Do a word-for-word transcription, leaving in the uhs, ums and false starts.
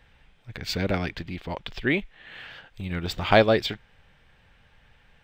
Like I said, I like to default to three. You notice the highlights are